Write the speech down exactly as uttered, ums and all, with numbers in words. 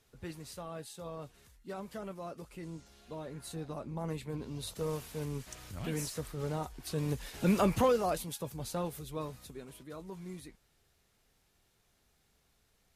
a business side. So yeah, I'm kind of like looking like into like management and stuff, and nice. doing stuff with an act, and, and and probably like some stuff myself as well. To be honest with you, I love music.